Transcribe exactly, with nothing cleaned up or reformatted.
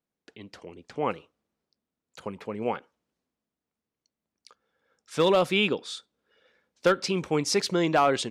in twenty twenty, twenty twenty-one. Philadelphia Eagles, thirteen point six million dollars in